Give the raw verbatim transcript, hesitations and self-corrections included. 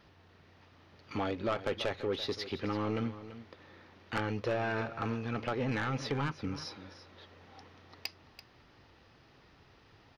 my LiPo checker, which is to keep an eye on them, and uh, I'm going to plug it in now and see what happens.